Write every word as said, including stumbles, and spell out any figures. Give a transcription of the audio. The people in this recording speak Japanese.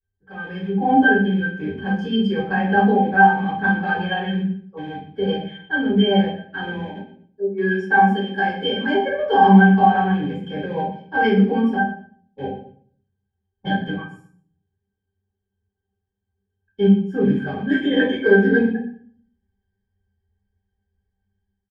ウェブコンサルティングっていう立ち位置を変えた方が、まあ、単価上げられると思って、なので、あの、そういうスタンスに変えて、まあ、やってることはあんまり変わらないんですけど、まあ、ウェブコンサルをやってます。え、そうですか？いや、結構自分